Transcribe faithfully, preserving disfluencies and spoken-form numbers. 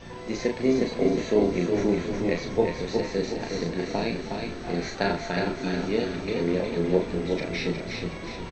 Discipline also improves as work processes are simplified and staff find it easier to carry out the work instructions.